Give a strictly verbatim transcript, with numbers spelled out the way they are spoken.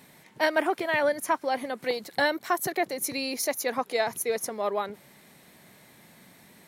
Um, Mae'r hogyn ail yn y tabl ar hyn o bryd. Um, pa targedau ti wedi setio'r hogia at ddiwedd tymor wan?